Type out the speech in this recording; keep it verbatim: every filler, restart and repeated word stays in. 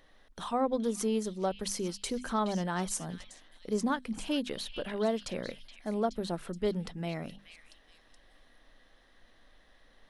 The horrible disease of leprosy is too common in Iceland. It is not contagious, but hereditary, and lepers are forbidden to marry.